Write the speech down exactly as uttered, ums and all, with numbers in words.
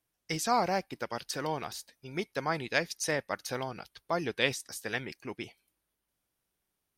Ei saa rääkida Barcelonast ning mitte mainida F C Barcelonat, paljude eestlaste lemmikklubi.